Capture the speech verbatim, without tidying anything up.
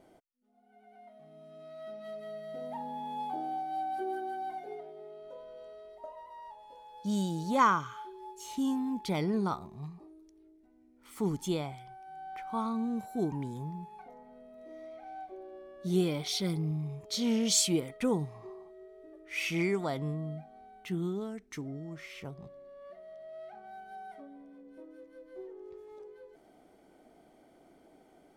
已讶清枕冷，复见窗户明。夜深知雪重，时闻折竹声。